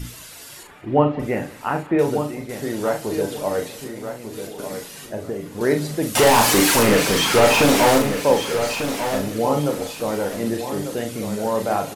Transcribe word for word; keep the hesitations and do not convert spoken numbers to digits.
Once again, I feel that Once these again, prerequisites are extremely as they bridge the gap between a construction-owned focus and one that will start our industry thinking more about